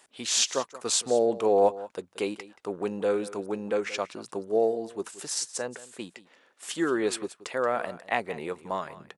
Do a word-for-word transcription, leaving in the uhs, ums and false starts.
He struck the small door, the gate, the windows, the window shutters, the walls with fists and feet, furious with terror and agony of mind.